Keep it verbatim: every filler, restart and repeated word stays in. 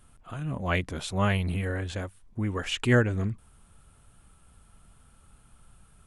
I don't like this lying here as if we were scared of them.